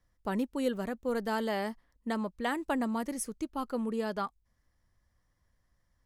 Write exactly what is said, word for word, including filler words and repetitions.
பனிப்புயல் வரப்போறதால நம்ம பிளான் பண்ண மாதிரி சுத்தி பார்க்க முடியாதாம்.